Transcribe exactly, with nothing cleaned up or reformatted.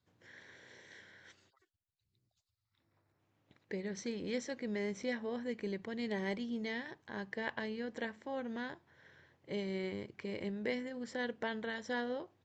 Pero sí, y eso que me decías vos de que le ponen harina, acá hay otra forma, eh, que en vez de usar pan rallado,